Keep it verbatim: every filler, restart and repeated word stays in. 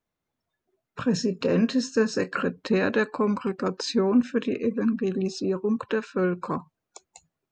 Präsident ist der Sekretär der Kongregation für die Evangelisierung der Völker.